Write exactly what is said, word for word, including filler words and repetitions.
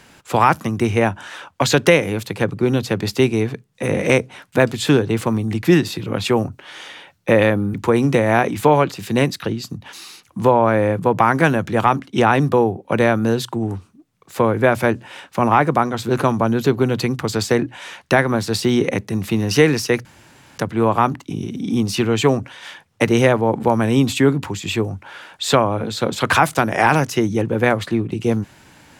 forretning, det her, og så derefter kan jeg begynde at tage bestik af, hvad betyder det for min likvide situation. Øhm, pointen er, i forhold til finanskrisen, hvor, øh, hvor bankerne bliver ramt i egen bog, og dermed skulle, for i hvert fald for en række bankers vedkommende, bare nødt til at begynde at tænke på sig selv, der kan man så sige, at den finansielle sektor, der bliver ramt i, i en situation, af det her, hvor, hvor man er i en styrkeposition. Så, så, så kræfterne er der til at hjælpe erhvervslivet igennem.